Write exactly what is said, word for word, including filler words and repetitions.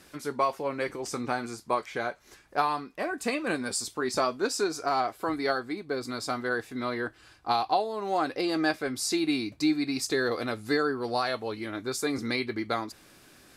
Sometimes they're Buffalo nickels, sometimes it's buckshot. Um, entertainment in this is pretty solid. This is uh, from the R V business. I'm very familiar. Uh, all-in-one A M F M C D, D V D stereo, and a very reliable unit. This thing's made to be bounced.